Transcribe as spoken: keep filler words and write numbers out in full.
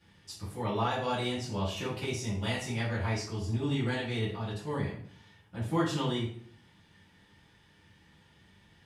It's before a live audience while showcasing Lansing Everett High School's newly renovated auditorium. Unfortunately,